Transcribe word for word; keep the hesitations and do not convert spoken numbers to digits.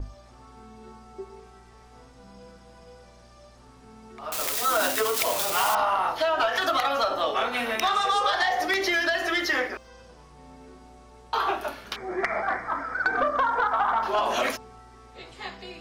때부터 아 태양 날짜도 말하면서 왔다고. 마마 마마 나이스 투 미츠 나이스 투 미츠. 와